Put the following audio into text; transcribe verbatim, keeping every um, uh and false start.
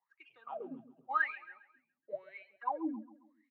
que todo mundo põe, né, põe. Então,